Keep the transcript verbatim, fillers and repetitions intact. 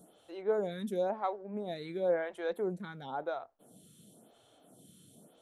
一个人觉得他污蔑，一个人觉得就是他拿的。